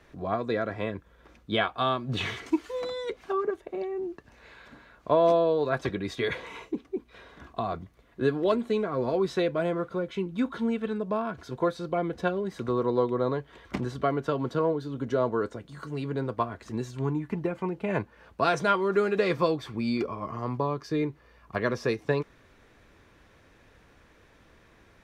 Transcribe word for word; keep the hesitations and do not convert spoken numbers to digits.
wildly out of hand. Yeah, um, out of hand. Oh, that's a goodie steer. um, the one thing I'll always say about Hammer Collection, you can leave it in the box. Of course, this is by Mattel. You see the little logo down there? And this is by Mattel. Mattel always does a good job where it's like, you can leave it in the box. And this is one you can definitely can. But that's not what we're doing today, folks. We are unboxing. I gotta say thank